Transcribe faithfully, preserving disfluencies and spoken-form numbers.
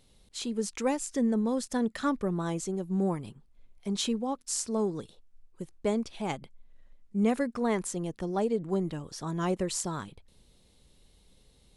She was dressed in the most uncompromising of mourning, and she walked slowly, with bent head, never glancing at the lighted windows on either side.